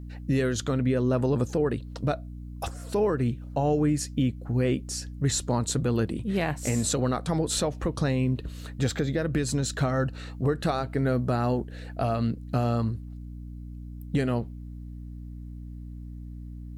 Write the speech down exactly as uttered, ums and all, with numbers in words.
there's going to be a level of authority. But authority always equates responsibility. Yes. And so we're not talking about self-proclaimed just because you got a business card. We're talking about, um, um, you know,